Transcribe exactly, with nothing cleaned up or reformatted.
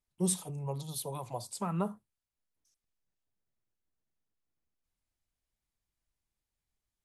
نسخه من المالديفز موجوده في مصر، تسمع عنها؟